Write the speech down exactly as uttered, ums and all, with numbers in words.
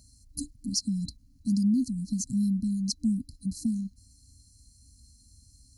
Dick was hurt, and another of his iron bands broke and fell.